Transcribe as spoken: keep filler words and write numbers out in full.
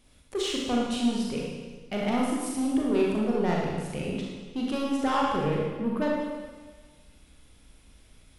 The ship on Tuesday, and as it steamed away from the landing stage, he gazed after it regretfully.